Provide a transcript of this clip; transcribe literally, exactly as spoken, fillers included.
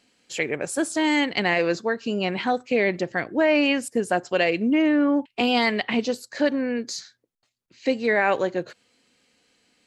administrative assistant and I was working in healthcare in different ways because that's what I knew. And I just couldn't figure out like a